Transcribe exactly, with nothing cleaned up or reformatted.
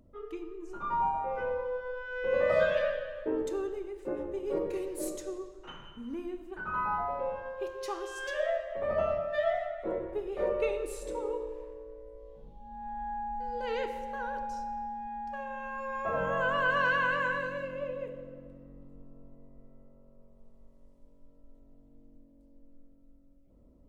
Begins to live, begins to live. It just begins to live that day.